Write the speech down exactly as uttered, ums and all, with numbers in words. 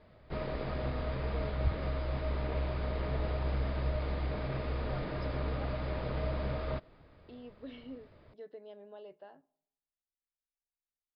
Y pues yo tenía mi maleta